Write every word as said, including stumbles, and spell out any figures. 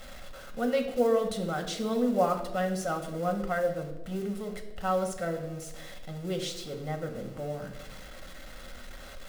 When they quarreled too much, he only walked by himself in one part of the beautiful palace gardens and wished he had never been born.